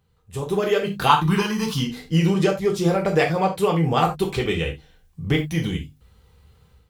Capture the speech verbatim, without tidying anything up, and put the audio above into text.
যতবারই আমি কাঠবিড়ালি দেখি, ইঁদুর জাতীয় চেহারাটা দেখা মাত্র আমি মারাত্মক ক্ষেপে যাই। ব্যক্তি দুই।